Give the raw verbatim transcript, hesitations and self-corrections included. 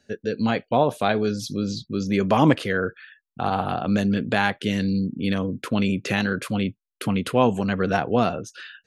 that, that might qualify was was was the Obamacare uh, amendment back in, you know, twenty ten or twenty twelve, whenever that was.